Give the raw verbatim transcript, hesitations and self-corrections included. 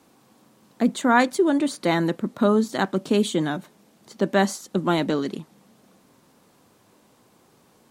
I tried to understand the proposed application of to the best of my ability.